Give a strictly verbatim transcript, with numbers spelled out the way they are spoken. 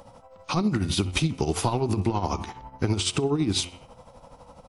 Hundreds of people follow the blog, and the story is